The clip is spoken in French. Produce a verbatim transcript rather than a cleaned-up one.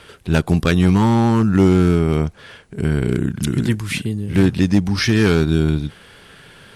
l'accompagnement, le, euh, le, le débouché de... le, les débouchés de